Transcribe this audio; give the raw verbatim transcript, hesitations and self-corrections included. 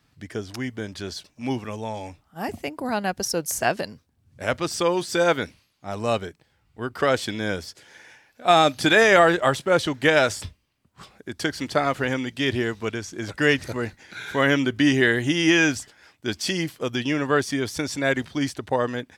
because we've been just moving along. I think we're on episode seven. Episode seven. I love it. We're crushing this. Um, today, our, our special guest, it took some time for him to get here, but it's, it's great for, for him to be here. He is the chief of the University of Cincinnati Police Department.